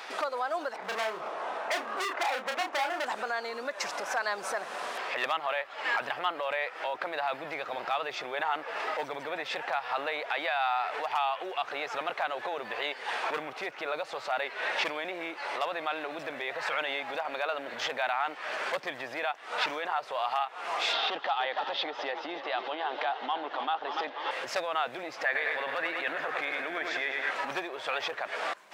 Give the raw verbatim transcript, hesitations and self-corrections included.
كود وانو مدح بنان اديك اي دبنت وانو مدح بنانين ما jirto sanaamsana xilbaan hore Cabdiraxmaan Dhoore oo kamid ahaa guddiga qabanqaabada shirweynahan oo gabagabada shirka hadlay ayaa waxa uu akhriyay isla markaana uu ka warbixiyay warmurtiyeedkii laga soo saaray shirweynihii labadii maalin ugu dambeeyay ka soconayay gudaha magaalada Muqdisho gaar ahaan Hotel Jazeera shirweynahaas oo ahaa shirka ay ka tashiga siyaasiyiinta ee aqoonyahanka maamulka Maaqrisid isagoona dul istaagay qodobadii iyo nuxurkii lagu heshiiyay muddadii uu socday shirkan